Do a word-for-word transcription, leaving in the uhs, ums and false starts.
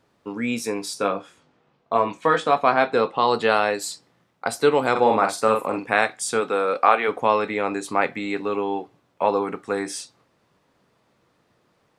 reason stuff. Um, first off, I have to apologize. I still don't have all my stuff unpacked, so the audio quality on this might be a little all over the place.